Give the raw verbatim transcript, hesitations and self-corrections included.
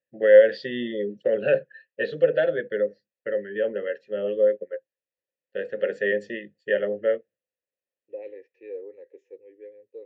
Voy a ver si son las- es súper tarde, pero, pero me dio hambre, a ver si me hago algo de comer. Entonces, ¿te parece bien si, si hablamos luego? Dale, sí, de una, que estés muy bien entonces.